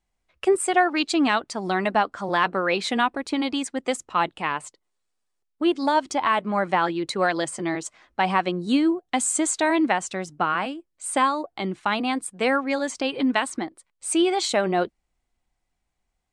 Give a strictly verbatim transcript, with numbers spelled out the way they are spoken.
Consider reaching out to learn about collaboration opportunities with this podcast. We'd love to add more value to our listeners by having you assist our investors buy, sell, and finance their real estate investments. See the show notes.